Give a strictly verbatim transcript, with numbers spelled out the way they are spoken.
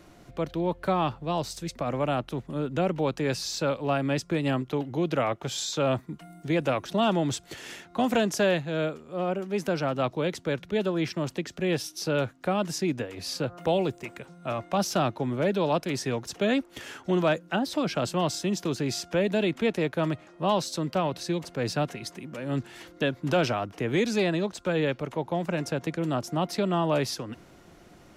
par to, kā valsts vispār varētu darboties, lai mēs pieņemtu gudrākus, viedākus lēmumus. Konferencē ar visdažādāko ekspertu piedalīšanos tiks spriests, kādas idejas, politika, pasākumi veido Latvijas ilgtspēju un vai esošās valsts institūcijas spēj darīt pietiekami valsts un tautas ilgtspējas attīstībai. Un te dažādi tie virzieni ilgtspējai, par ko konferencē tika runāts nacionālais un